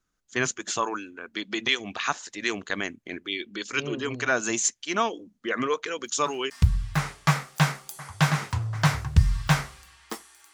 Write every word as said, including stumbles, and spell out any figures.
في ناس بيكسروا ال... ب- بايديهم، بحافه ايديهم كمان، يعني بي- بيفردوا ايديهم مم. كده زي سكينه وبيعملوها كده وبيكسروا ايه.